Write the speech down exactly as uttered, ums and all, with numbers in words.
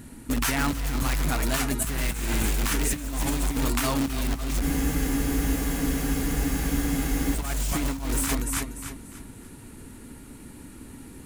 Me down, I like how levitate. This is always be below me. So I treat them on the